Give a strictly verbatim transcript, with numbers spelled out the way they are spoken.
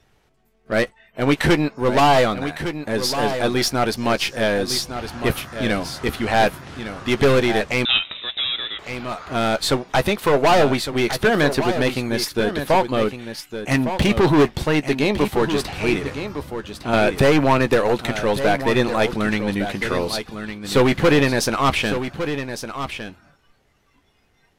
right? And we couldn't rely right. on and that, we couldn't as, as, as at least not as much as, as, not as much if as, you know if you had you know the ability to aim aim up. Uh, so I think for a while we so we experimented with making this the default mode, and people who had played the game before just hated it. Uh, they wanted their old controls back. They didn't like learning the new controls. So we put it in as an option. So we put it in as an option.